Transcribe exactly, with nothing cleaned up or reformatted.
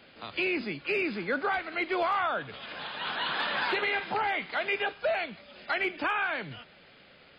Uh. Easy, easy. You're driving me too hard. Give me a break. I need to think. I need time.